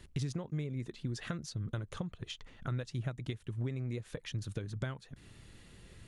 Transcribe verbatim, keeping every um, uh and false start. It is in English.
It is not merely that he was handsome and accomplished, and that he had the gift of winning the affections of those about him.